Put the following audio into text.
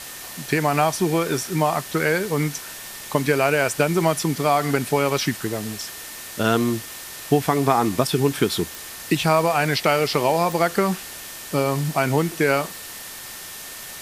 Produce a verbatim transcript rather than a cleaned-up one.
Thema Nachsuche ist immer aktuell und kommt ja leider erst dann immer zum Tragen, wenn vorher was schiefgegangen ist. Ähm, wo fangen wir an? Was für einen Hund führst du? Ich habe eine steirische Rauhaarbracke. Ähm, ein Hund, der